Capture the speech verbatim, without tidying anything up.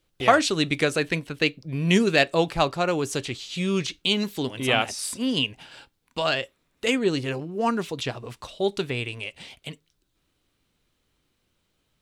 Yeah. Partially because I think that they knew that Oh Calcutta was such a huge influence yes. on that scene. But they really did a wonderful job of cultivating it. And